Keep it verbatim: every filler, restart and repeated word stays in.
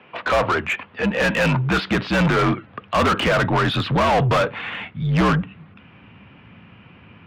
coverage, and, and, and this gets into other categories as well, but you're